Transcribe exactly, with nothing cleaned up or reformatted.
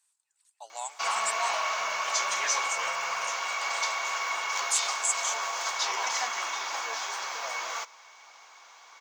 along with his mom.